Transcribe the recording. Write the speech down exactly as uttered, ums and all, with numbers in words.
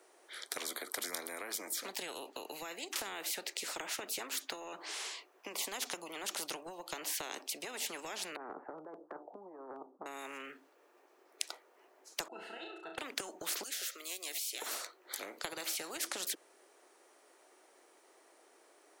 Разве какая-то кардинальная разница? Смотри, в Авито все-таки хорошо тем, что ты начинаешь как бы немножко с другого конца. Тебе очень важно создать такую, эм, такой фрейм, в котором ты услышишь мнение всех. Да. Когда все выскажутся,